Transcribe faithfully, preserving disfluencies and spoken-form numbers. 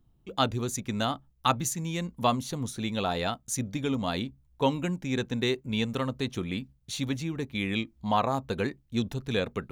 അധിവസിക്കുന്ന അബിസിനിയൻ വംശ മുസ്ലീങ്ങളായ സിദ്ദികളുമായി കൊങ്കൺ തീരത്തിന്റെ നിയന്ത്രണത്തെച്ചൊല്ലി ശിവജിയുടെ കീഴിൽ മറാത്തകൾ യുദ്ധത്തിലേർപ്പെട്ടു.